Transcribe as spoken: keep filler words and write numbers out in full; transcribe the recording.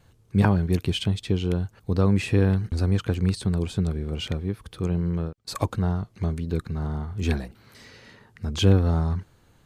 Miałem wielkie szczęście, że udało mi się zamieszkać w miejscu na Ursynowie w Warszawie, w którym z okna mam widok na zieleń, na drzewa,